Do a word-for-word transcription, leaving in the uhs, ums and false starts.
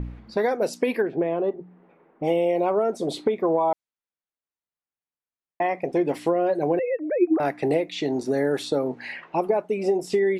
So I got my speakers mounted, and I run some speaker wire back and through the front, and I went ahead and made my connections there. So I've got these in series